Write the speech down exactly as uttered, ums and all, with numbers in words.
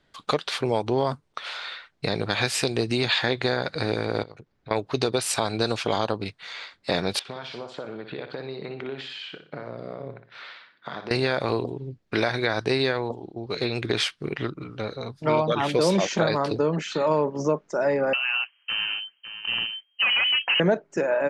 فكرت في الموضوع. يعني بحس ان دي حاجة آه، موجودة بس عندنا في العربي. يعني ما تسمعش مثلا ان في اغاني انجليش آه، عادية او بلهجة عادية و- وانجليش بال- اه، باللغة ما الفصحى عندهمش ما بتاعتهم. عندهمش اه بالظبط، ايوه. كلمات